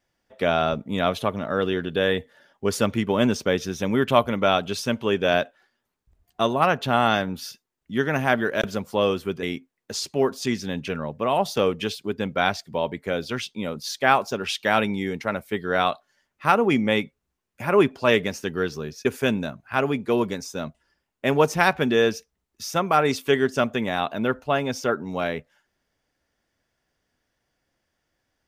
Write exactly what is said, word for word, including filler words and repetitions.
Uh, you know, I was talking earlier today with some people in the spaces, and we were talking about just simply that a lot of times you're going to have your ebbs and flows with a, a sports season in general, but also just within basketball, because there's, you know, scouts that are scouting you and trying to figure out how do we make, how do we play against the Grizzlies, defend them? How do we go against them? And what's happened is somebody's figured something out and they're playing a certain way.